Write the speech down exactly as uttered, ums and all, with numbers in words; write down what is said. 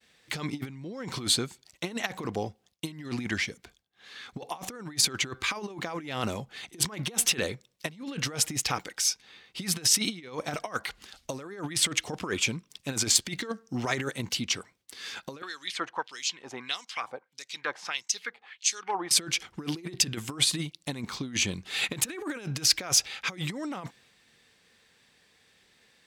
Become even more inclusive and equitable in your leadership. Well, author and researcher Paolo Gaudiano is my guest today, and he will address these topics. He's the C E O at ARC, Alaria Research Corporation, and is a speaker, writer, and teacher. Alaria Research Corporation is a nonprofit that conducts scientific, charitable research related to diversity and inclusion. And today we're going to discuss how your nonprofit